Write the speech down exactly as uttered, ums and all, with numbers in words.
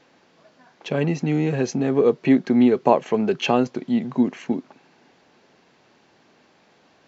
Chinese New Year has never appealed to me apart from the chance to eat good food